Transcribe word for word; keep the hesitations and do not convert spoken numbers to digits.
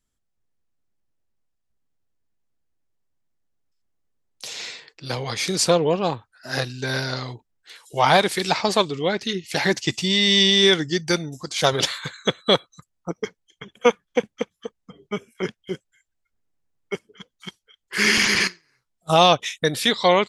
لو عشرين سنة لورا ال- وعارف ايه اللي حصل دلوقتي، في حاجات كتير جدا ما كنتش اعملها. اه، يعني في قرارات